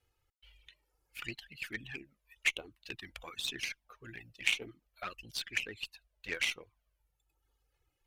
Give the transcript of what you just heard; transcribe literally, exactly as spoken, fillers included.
Friedrich Wilhelm entstammte dem preußisch-kurländischen Adelsgeschlecht Derschau.